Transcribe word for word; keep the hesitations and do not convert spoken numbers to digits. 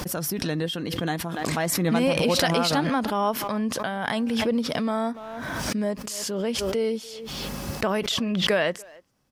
ist auf Südländisch und ich bin einfach weiß wie eine Wand nee, rote Haare. Ich stand mal drauf und äh, eigentlich bin ich immer mit so richtig deutschen Girls